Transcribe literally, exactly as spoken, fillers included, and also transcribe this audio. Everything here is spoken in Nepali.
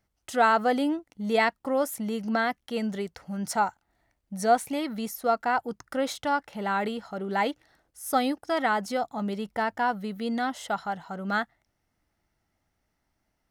ट्राभलिङ ल्याक्रोस लिगमा केन्द्रित हुन्छ, जसले विश्वका उत्कृष्ट खेलाडीहरूलाई संयुक्त राज्य अमेरिकाका विभिन्न सहरहरूमा